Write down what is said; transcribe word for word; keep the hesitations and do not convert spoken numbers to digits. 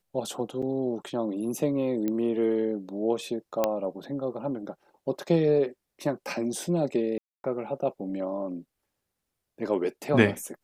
어 저도 그냥 '인생의 의미를 무엇일까?'라고 생각을 하면 그러니까 어떻게 그냥 단순하게 생각을 하다 보면 '내가 왜 네. 태어났을까?'